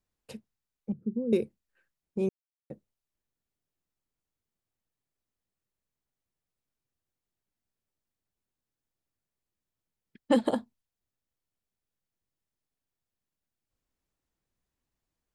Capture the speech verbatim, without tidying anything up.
けすごい、いい。